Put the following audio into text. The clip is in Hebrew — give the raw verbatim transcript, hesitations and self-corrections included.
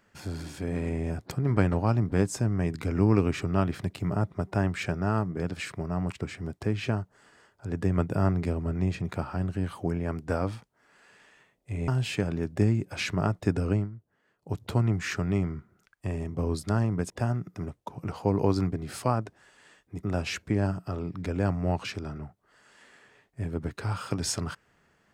והטונים ביינורליים בעצם התגלו לראשונה לפני כמעט מאתיים שנה, ב-אלף שמונה מאות שלושים ותשע, על ידי מדען גרמני שנקרא היינריך וויליאם דאב, שעל ידי השמעת תדרים או טונים שונים באוזניים, בעצם לכל אוזן בנפרד, ניתן להשפיע על גלי המוח שלנו, ובכך לסנכרן